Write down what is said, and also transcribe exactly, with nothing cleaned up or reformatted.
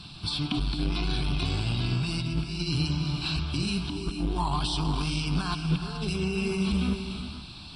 It would wash away my pain.